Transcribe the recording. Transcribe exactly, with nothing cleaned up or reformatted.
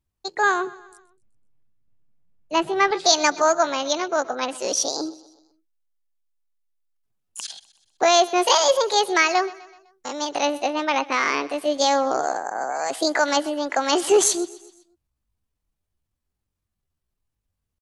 Rico. Lástima porque no puedo comer, yo no puedo comer sushi. Pues no sé, dicen que es malo. Mientras estés embarazada, entonces llevo cinco meses sin comer sushi.